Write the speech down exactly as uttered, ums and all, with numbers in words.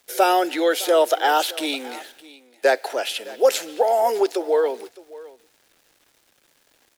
found yourself asking that question? What's wrong with the world?